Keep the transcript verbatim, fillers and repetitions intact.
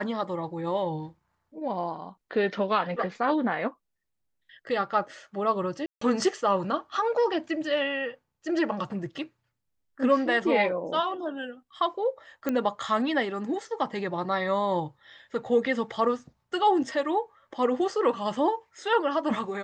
많이 하더라고요. 우와. 그 저거 아닌 그 사우나요? 그 약간 뭐라 그러지? 건식 사우나? 한국의 찜질 찜질방 같은 느낌? 오 그런 데서 신기해요. 사우나를 하고 근데 막 강이나 이런 호수가 되게 많아요. 그래서 거기서 바로 뜨거운 채로 바로 호수로 가서 수영을 하더라고요.